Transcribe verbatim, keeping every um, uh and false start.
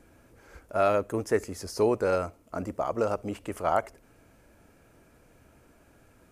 Äh, grundsätzlich ist es so, der Andi Babler hat mich gefragt,